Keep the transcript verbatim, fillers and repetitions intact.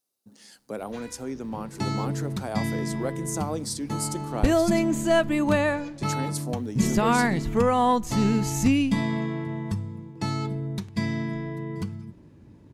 But I want to tell you the mantra. The mantra of Chi Alpha is reconciling students to Christ. Buildings everywhere to transform the university. Stars for all to see.